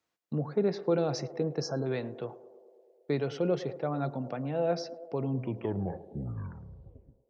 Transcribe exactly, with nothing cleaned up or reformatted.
Mujeres fueron asistentes al evento, pero solo si estaban acompañadas por un tutor masculino.